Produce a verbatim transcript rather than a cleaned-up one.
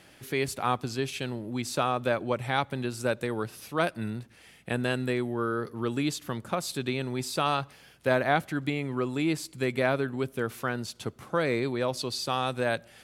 faced opposition. We saw that what happened is that they were threatened, and then they were released from custody, and we saw that after being released, they gathered with their friends to pray. We also saw that